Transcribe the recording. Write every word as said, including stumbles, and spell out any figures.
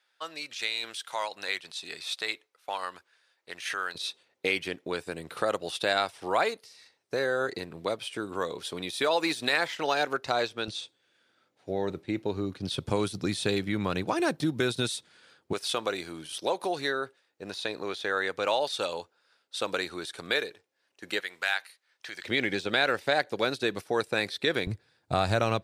On the James Carlton Agency, a State Farm insurance agent with an incredible staff right there in Webster Grove. So when you see all these national advertisements for the people who can supposedly save you money, why not do business with somebody who's local here in the Saint Louis area, but also somebody who is committed to giving back to the community? As a matter of fact, the Wednesday before Thanksgiving, uh, head on up